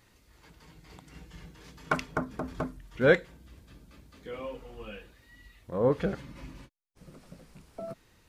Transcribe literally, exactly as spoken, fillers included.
Jake? Go away. Okay.